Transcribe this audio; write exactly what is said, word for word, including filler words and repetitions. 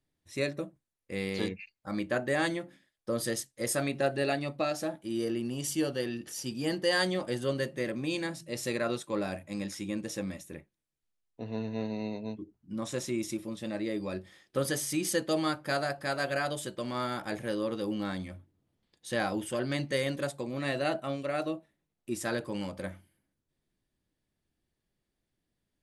¿cierto? Sí, Eh, a mitad de año. Entonces, esa mitad del año pasa y el inicio del siguiente año es donde terminas ese grado escolar en el siguiente semestre. ujú, ujú, No sé si, si funcionaría igual. Entonces, sí se toma, cada, cada grado se toma alrededor de un año. O sea, usualmente entras con una edad a un grado y sales con otra.